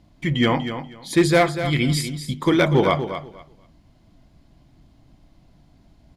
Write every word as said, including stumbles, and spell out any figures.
Étudiant, César Iris y collabora.